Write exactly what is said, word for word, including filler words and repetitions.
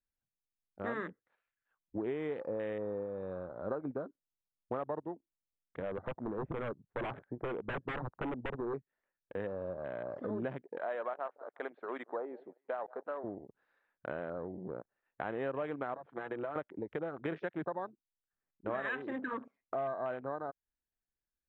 تمام. امم. وايه آه الراجل ده، وانا برضو ك- بحكم العيش انا بقى عشر سنين كده بقيت بعرف اتكلم برضو ايه آه سعودي. اللهجه، ايوه بقى اعرف اتكلم سعودي كويس وبتاع وكده و... آه و... يعني ايه الراجل ما يعرفش يعني لو انا ك- كده غير شكلي طبعا. لو ما انا يعرفش ان ايه انت مصري. اه اه لان هو انا